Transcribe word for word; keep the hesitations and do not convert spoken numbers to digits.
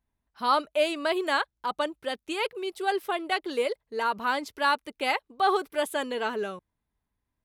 हम एहि महिना अपन प्रत्येक म्यूचुअल फंडक लेल लाभांश प्राप्त कय बहुत प्रसन्न रहलहुँ।